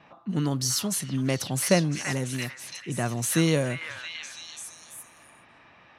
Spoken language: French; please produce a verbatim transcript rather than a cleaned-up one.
Mon ambition, c'est de me mettre en scène à l'avenir et d'avancer, heu